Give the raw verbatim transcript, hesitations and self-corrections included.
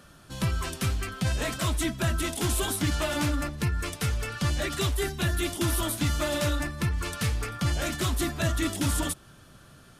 Et quand tu pètes, tu trouves son slipper. Et quand tu pètes, tu trouves son slipper. Et quand tu pètes, tu trouves son